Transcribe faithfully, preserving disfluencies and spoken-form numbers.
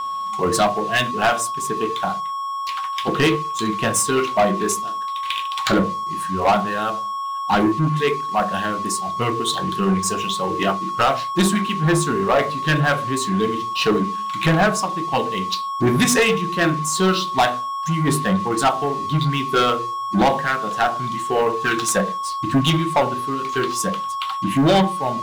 for example, and you have a specific tag. Okay, so you can search by this tag. Hello, if you run the app, I will do click like I have this on purpose. I'm returning session so the app will crash. This will keep history, right? You can have history. Let me show you. You can have something called age. With this age, you can search like previous thing. For example, give me the logcat that happened before thirty seconds. It will give you from the first thirty seconds. If you want from